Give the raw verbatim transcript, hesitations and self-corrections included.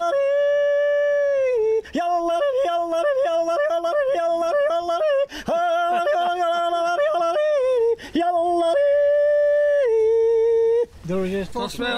Дружество.